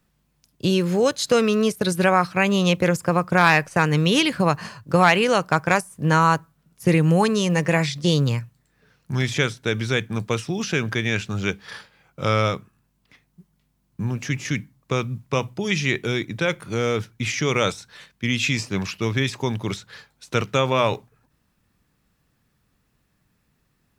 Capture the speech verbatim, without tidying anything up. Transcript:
И вот что министр здравоохранения Пермского края Оксана Мелихова говорила как раз на церемонии награждения. Мы сейчас это обязательно послушаем, конечно же, э, ну, чуть-чуть попозже. Итак, э, еще раз перечислим, что весь конкурс стартовал